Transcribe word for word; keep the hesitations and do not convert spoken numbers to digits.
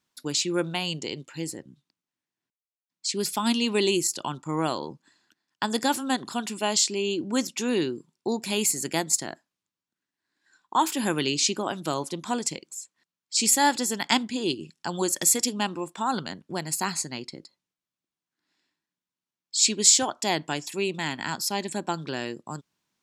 where she remained in prison. She was finally released on parole, and the government controversially withdrew all cases against her. After her release, she got involved in politics. She served as an M P and was a sitting member of parliament when assassinated. She was shot dead by three men outside of her bungalow on